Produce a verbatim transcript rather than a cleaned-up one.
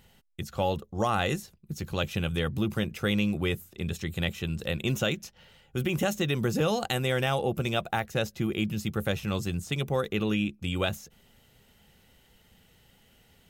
It's called RISE. It's a collection of their blueprint training with industry connections and insights. It was being tested in Brazil, and they are now opening up access to agency professionals in Singapore, Italy, the U S,